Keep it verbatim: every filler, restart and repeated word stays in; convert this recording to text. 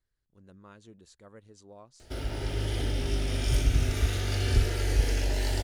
When the miser discovered his loss,